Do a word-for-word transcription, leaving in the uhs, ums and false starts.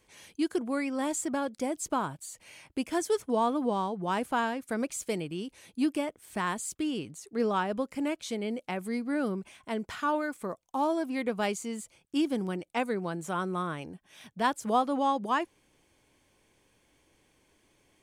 You could worry less about dead spots. Because with wall-to-wall Wi-Fi from Xfinity, you get fast speeds, reliable connection in every room, and power for all of your devices, even when everyone's online. That's wall-to-wall Wi-Fi.